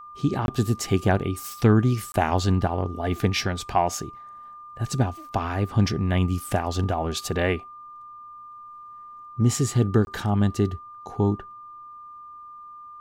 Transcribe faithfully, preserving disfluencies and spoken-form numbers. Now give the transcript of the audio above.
he opted to take out a thirty thousand dollars life insurance policy. That's about five hundred ninety thousand dollars today. Missus Hedberg commented, quote,